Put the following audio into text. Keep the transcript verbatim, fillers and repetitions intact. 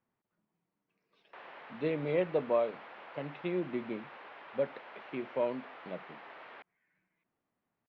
They made the boy continue digging, but he found nothing.